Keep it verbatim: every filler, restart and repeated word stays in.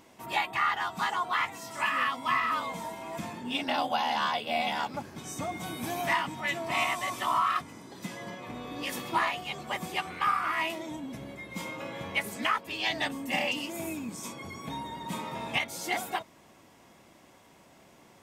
You got a little extra, well, you know where I am. Alfred Bear the dog is playing with your mind. It's not the end of days. It's just a